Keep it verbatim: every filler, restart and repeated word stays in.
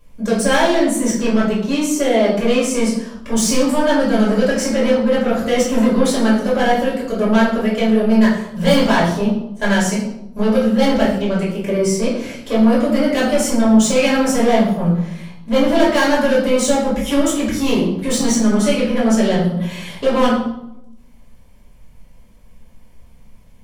Το challenge της κλιματικής ε, κρίσης, που σύμφωνα με τον οδηγό ταξί-παιδεία που πήρα προχτές και οδηγούσε με ανοιχτό παράθυρο και κοντομάρκο Δεκέμβριο μήνα, δεν υπάρχει, Θανάση. Μου είπε ότι δεν υπάρχει κλιματική κρίση και μου είπε ότι είναι κάποια συνωμοσία για να μας ελέγχουν. Δεν ήθελα καν να το ρωτήσω από ποιους και ποιοι. Ποιους είναι συνωμοσία και ποιοι θα μας ελέγχουν. Λοιπόν,